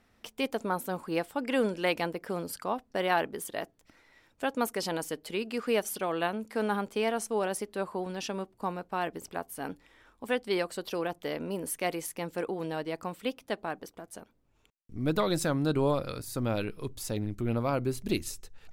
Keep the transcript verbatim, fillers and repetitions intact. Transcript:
viktigt att man som chef har grundläggande kunskaper i arbetsrätt för att man ska känna sig trygg i chefsrollen, kunna hantera svåra situationer som uppkommer på arbetsplatsen och för att vi också tror att det minskar risken för onödiga konflikter på arbetsplatsen. Med dagens ämne då, som är uppsägning på grund av arbetsbrist,